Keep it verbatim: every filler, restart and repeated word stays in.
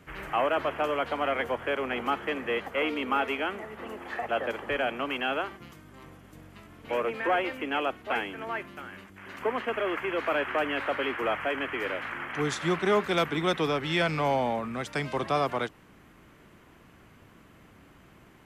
Ahora ha pasado la cámara a recoger una imagen de Amy Madigan, la tercera nominada, por Twice in a Lifetime. ¿Cómo se ha traducido para España esta película, Jaime Figueras? Pues yo creo que la película todavía no, no está importada para España.